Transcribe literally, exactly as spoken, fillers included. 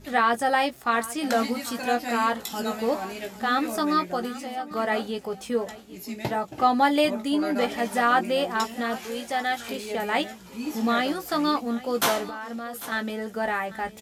राजालाई फारसी लघु चित्रकारहरूको कामसँग परिचय गराइएको थियो र कमलेद्दिन बेहजादले आफ्ना दुईजना शिष्यलाई हुमायूँसँग उनको दरबारमा सामेल गराएका थिए।